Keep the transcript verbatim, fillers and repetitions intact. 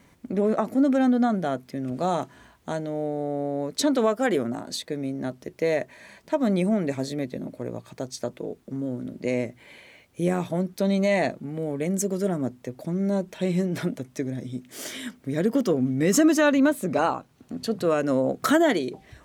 どうあこのブランドなんだっていうのが、あのー、ちゃんと分かるような仕組みになってて、多分日本で初めてのこれは形だと思うので、いや本当にね、もう連続ドラマってこんな大変なんだってぐらいもうやることめちゃめちゃありますが、ちょっとあのかなり